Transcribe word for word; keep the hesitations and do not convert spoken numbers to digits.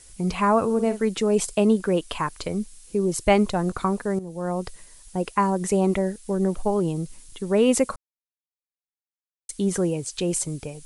and how it would have rejoiced any great captain who was bent on conquering the world, like Alexander or Napoleon, to raise a cross as easily as Jason did.